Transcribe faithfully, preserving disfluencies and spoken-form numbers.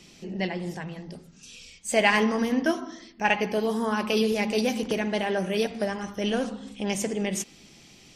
del ayuntamiento. Será el momento para que todos aquellos y aquellas que quieran ver a los Reyes puedan hacerlo en ese primer